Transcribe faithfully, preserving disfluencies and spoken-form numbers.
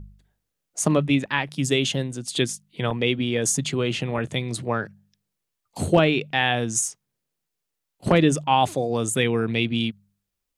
some of these accusations, it's just, you know, maybe a situation where things weren't quite as quite as awful as they were maybe